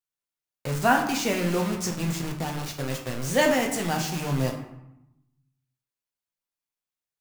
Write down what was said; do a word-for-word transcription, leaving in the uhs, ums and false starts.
הבנתי שאלה לא מוצגים שניתן להשתמש בהם. זה בעצם מה שהיא אומרת.